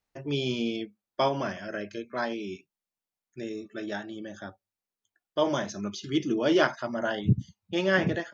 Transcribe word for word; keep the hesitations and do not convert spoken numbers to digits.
มีเป้าหมายอะไรใกล้ๆในระยะนี้ไหมครับเป้าหมายสำหรับชีวิตหรือว่าอยากทำอะไรง่ายๆก็ได้ครับ